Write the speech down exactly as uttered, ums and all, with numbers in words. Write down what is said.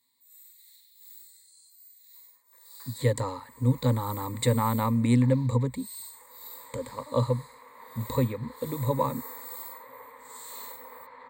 यदा नूतनानां जनानां मेलनं भवति तदा अहं भयम् अनुभवामि।